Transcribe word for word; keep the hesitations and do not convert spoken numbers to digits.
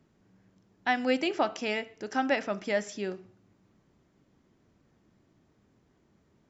I'm waiting for Cale to come back from Peirce Hill